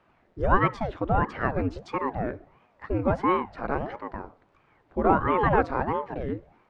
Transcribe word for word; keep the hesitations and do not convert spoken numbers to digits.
이와 같이 저도 작은 지체를 들 큰 것을 자랑하도다. 보라 얼마나 자는 들이